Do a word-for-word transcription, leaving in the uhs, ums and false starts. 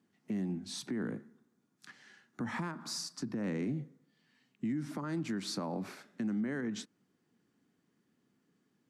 in spirit. Perhaps today you find yourself in a marriage